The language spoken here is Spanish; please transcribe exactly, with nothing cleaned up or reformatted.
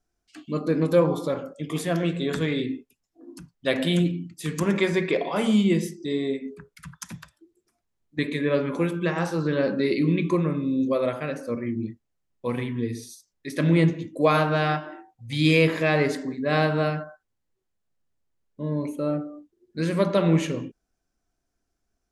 No te, no te va a gustar. Inclusive a mí, que yo soy de aquí, se supone que es de que, ay, este, de que de las mejores plazas, de, la, de un icono en Guadalajara está horrible. Horrible. es- está muy anticuada, vieja, descuidada. No, o sea, le hace falta mucho.